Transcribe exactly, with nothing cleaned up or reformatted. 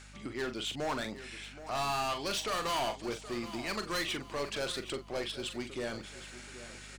you here this morning. Uh, let's start off with the, the immigration protest that took place this weekend.